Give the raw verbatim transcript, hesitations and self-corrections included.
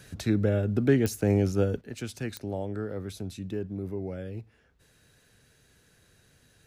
too bad. The biggest thing is that it just takes longer ever since you did move away.